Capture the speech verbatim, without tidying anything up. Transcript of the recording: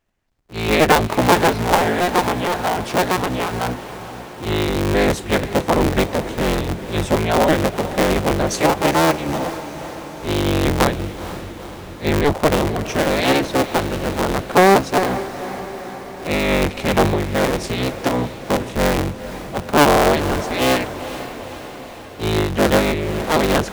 y eran como las nueve de la mañana, ocho de la mañana, y me despierto por un grito que hizo mi abuelo porque dijo nació Jerónimo. Y bueno, eh, me acuerdo mucho de eso cuando llegó a la casa, eh, que era muy nuevecito porque acababa de nacer y yo le había